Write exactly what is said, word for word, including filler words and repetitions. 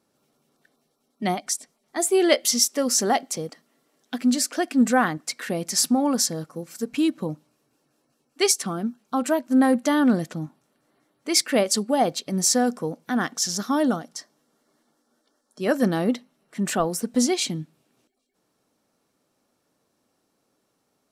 Next, as the ellipse is still selected, I can just click and drag to create a smaller circle for the pupil. This time, I'll drag the node down a little. This creates a wedge in the circle and acts as a highlight. The other node controls the position.